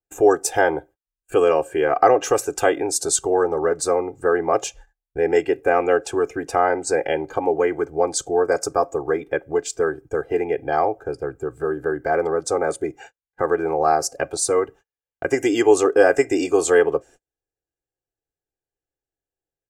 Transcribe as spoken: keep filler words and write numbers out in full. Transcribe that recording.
four ten Philadelphia. I don't trust the Titans to score in the red zone very much. They may get down there two or three times and come away with one score. That's about the rate at which they're they're hitting it now, because they're they're very, very bad in the red zone, as we covered in the last episode. I think the Eagles are I think the Eagles are able to